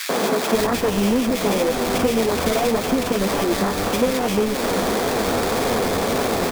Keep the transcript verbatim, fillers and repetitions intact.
Campionato di musica e, come la sorella più conosciuta, della Beat.